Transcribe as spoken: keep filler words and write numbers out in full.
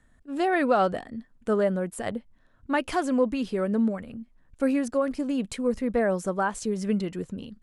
"Very well, then," the landlord said. "My cousin will be here in the morning, for he is going to leave two or three barrels of last year's vintage with me,